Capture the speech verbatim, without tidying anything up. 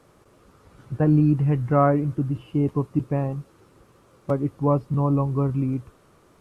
The lead had dried into the shape of the band, but it was no longer lead.